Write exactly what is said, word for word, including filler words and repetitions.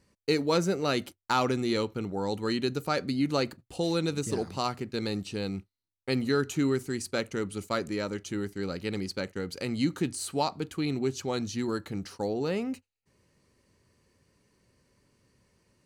it wasn't like out in the open world where you did the fight, but you'd like pull into this yeah. little pocket dimension and your two or three Spectrobes would fight the other two or three like enemy Spectrobes, and you could swap between which ones you were controlling.